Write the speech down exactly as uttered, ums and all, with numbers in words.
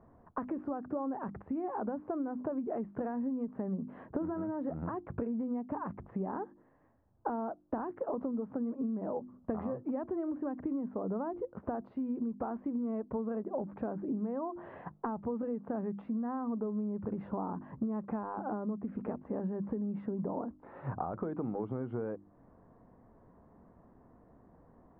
aké sú aktuálne akcie a dá sa tam nastaviť aj stráženie ceny. To znamená, že ak príde nejaká akcia, a tak o tom dostanem e-mail. Takže Aha. ja to nemusím aktívne sledovať, stačí mi pasívne pozrieť občas e-mail a pozrieť sa, že či náhodou mi neprišla nejaká notifikácia, že ceny išli dole. A ako je to možné, že